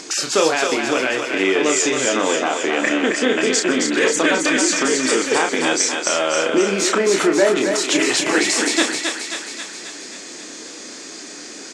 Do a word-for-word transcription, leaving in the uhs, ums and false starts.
so happy so when I, he is I love seeing generally happy and then, and then he screams. Sometimes he screams of happiness. Uh, Maybe he's screaming for vengeance. Judas Priest.